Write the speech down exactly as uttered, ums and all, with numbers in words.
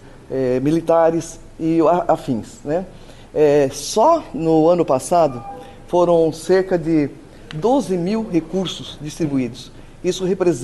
é, militares e afins, né? É, só no ano passado foram cerca de doze mil recursos distribuídos. Isso representa